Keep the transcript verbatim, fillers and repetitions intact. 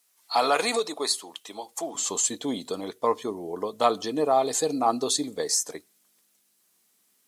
All'arrivo di quest'ultimo fu sostituito nel proprio ruolo dal generale Fernando Silvestri.